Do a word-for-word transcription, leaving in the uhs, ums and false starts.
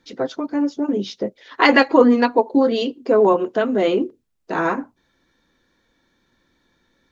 Você pode colocar na sua lista. Aí da Colina Cocuri, que eu amo também, tá?